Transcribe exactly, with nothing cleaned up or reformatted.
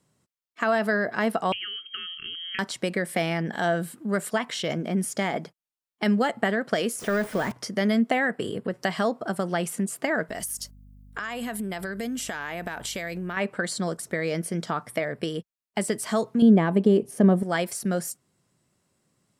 However, I've always been a much bigger fan of reflection instead. And what better place to reflect than in therapy with the help of a licensed therapist? I have never been shy about sharing my personal experience in talk therapy, as it's helped me navigate some of life's most